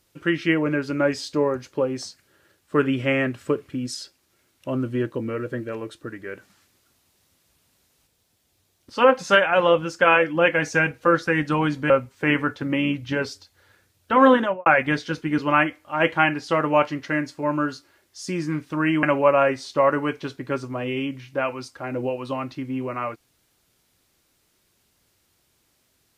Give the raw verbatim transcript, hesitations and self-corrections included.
Appreciate when there's a nice storage place for the hand foot piece on the vehicle mode. I think that looks pretty good. So I have to say, I love this guy. Like I said, First Aid's always been a favorite to me. Just don't really know why. I guess just because when I, I kind of started watching Transformers, Season three, kind of what I started with just because of my age. That was kind of what was on T V when I was...